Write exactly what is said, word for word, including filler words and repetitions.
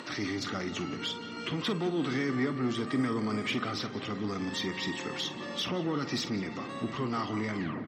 დღეღიც გაიძულებს. თუმცა ბოლო დღეებია ბლუზეტი მელომანებში განსაკუთრებულ ემოციებს იწვევს. სხვაგვარად ისმინება, უფრო ნაღვლიანი.